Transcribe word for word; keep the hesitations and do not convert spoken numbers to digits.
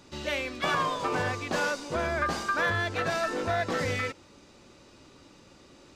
Dame Maggie doesn't work. Maggie doesn't work.